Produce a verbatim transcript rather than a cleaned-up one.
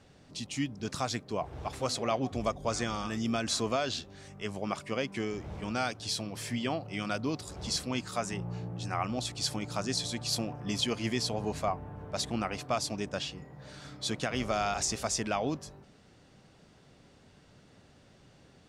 Attitude de trajectoire. Parfois sur la route on va croiser un animal sauvage et vous remarquerez qu'il y en a qui sont fuyants et il y en a d'autres qui se font écraser. Généralement ceux qui se font écraser c'est ceux qui sont les yeux rivés sur vos phares parce qu'on n'arrive pas à s'en détacher. Ceux qui arrivent à, à s'effacer de la route,